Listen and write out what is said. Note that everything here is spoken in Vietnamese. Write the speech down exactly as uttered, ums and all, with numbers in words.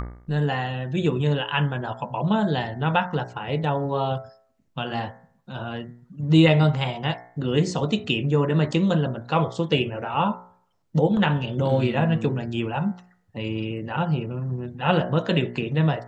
Nên là ví dụ như là anh mà nộp học bổng á, là nó bắt là phải đâu ờ, gọi là ờ, đi ra ngân hàng á, gửi sổ tiết kiệm vô để mà chứng minh là mình có một số tiền nào đó, bốn năm ngàn đô gì đó, nói chung là Ừm, nhiều lắm. Thì đó thì đó là mới có điều kiện để mà